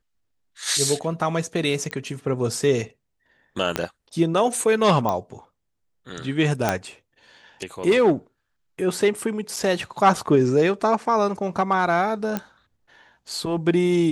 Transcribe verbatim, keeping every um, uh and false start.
Eu vou contar uma experiência que eu tive pra você Manda. que não foi normal, pô. Hum, De verdade. que que rolou? Eu, eu sempre fui muito cético com as coisas. Aí eu tava falando com um camarada sobre